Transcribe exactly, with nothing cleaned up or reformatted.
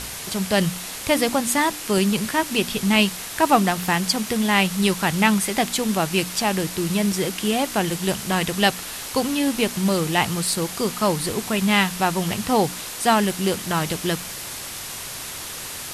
trong tuần. Theo giới quan sát, với những khác biệt hiện nay, các vòng đàm phán trong tương lai nhiều khả năng sẽ tập trung vào việc trao đổi tù nhân giữa Kiev và lực lượng đòi độc lập, cũng như việc mở lại một số cửa khẩu giữa Ukraine và vùng lãnh thổ do lực lượng đòi độc lập.